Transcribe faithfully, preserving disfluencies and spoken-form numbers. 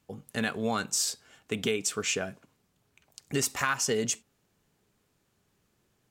and at once the gates were shut. This passage